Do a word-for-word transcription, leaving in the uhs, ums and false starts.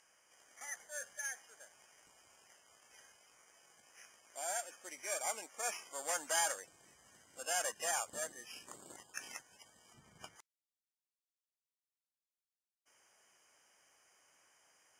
Our first accident. Well, that was pretty good. I'm impressed for one battery. Without a doubt, that is...